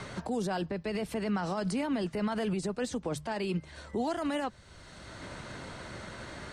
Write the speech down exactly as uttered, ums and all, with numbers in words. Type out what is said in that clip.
Acusa el P P de fer demagògia amb el tema del visor pressupostari. Hugo Romero